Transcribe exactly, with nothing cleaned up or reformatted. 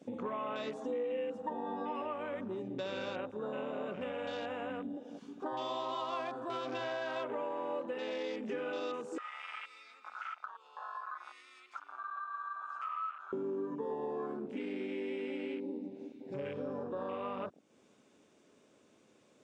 Christ is born in Bethlehem. Hark the herald angels sing. Newborn King, hail the